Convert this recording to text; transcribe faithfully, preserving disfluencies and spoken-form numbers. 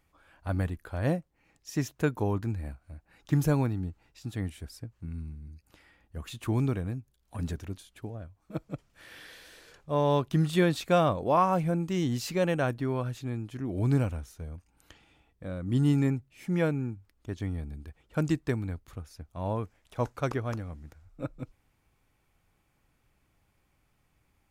아메리카의 시스터 골든 헤어. 김상호 님이 신청해 주셨어요. 음, 역시 좋은 노래는 언제 들어도 좋아요. 어, 김지연 씨가 와 현디 이 시간에 라디오 하시는 줄 오늘 알았어요. 어, 미니는 휴면 계정이었는데 현디 때문에 풀었어요. 어, 격하게 환영합니다.